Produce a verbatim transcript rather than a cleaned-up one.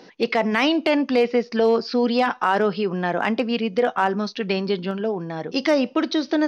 ఇక nine ten places లో సూర్య ఆరోహి ఉన్నారు. అంటే వీరిద్దరు ఆల్మోస్ట్ డేంజర్ జోన్ లో ఉన్నారు. ఇక ఇప్పుడు చూస్తున్న